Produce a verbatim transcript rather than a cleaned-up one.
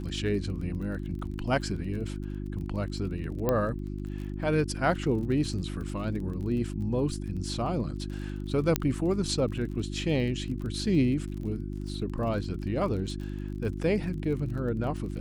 the shades of the American complexity, if complexity it were, had its actual reasons for finding relief most in silence, so that before the subject was changed, he perceived, with surprise at the others, that they had given her enough of it.